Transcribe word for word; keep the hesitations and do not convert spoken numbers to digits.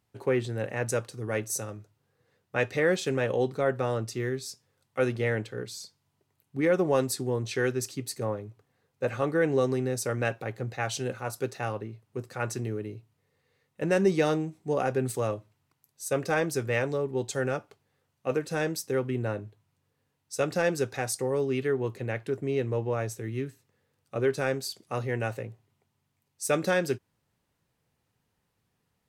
equation that adds up to the right sum. My parish and my Old Guard volunteers are the guarantors. We are the ones who will ensure this keeps going, that hunger and loneliness are met by compassionate hospitality with continuity. And then the young will ebb and flow. Sometimes a van load will turn up, other times there will be none. Sometimes a pastoral leader will connect with me and mobilize their youth, other times I'll hear nothing. Sometimes a